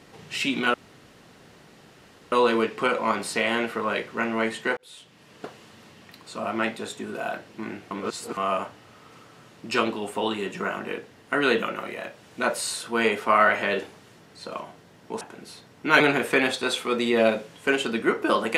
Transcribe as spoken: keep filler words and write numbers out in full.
sheet metal they would put on sand for like runway strips. So I might just do that. And uh, jungle foliage around it. I really don't know yet. That's way far ahead. So what happens? I'm not going to finish this for the uh, finish of the group build. I guess